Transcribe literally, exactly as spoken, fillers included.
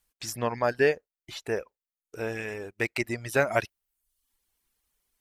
Biz normalde işte eee, beklediğimizden